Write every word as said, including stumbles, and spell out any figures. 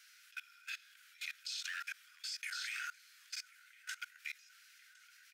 Get started.